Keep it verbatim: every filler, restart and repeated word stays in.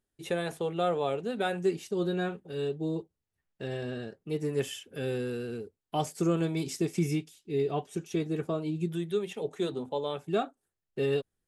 içeren sorular vardı. Ben de işte o dönem e, bu e, ne denir e, astronomi, işte fizik, e, absürt şeyleri falan ilgi duyduğum için okuyordum falan filan. E,